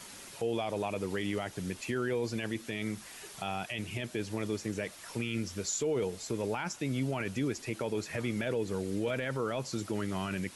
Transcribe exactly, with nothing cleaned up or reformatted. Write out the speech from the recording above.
pull out a lot of the radioactive materials and everything. Uh, and hemp is one of those things that cleans the soil. So the last thing you want to do is take all those heavy metals or whatever else is going on in the